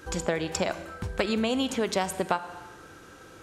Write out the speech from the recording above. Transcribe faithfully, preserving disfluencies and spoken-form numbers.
to thirty-two. But you may need to adjust the buffer